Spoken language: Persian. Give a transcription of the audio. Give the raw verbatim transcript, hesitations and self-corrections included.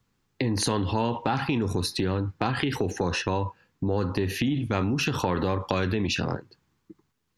انسانها، برخی نخستیان، برخی خفاشها، ماده فیل و موش خاردار قاعده میشوند.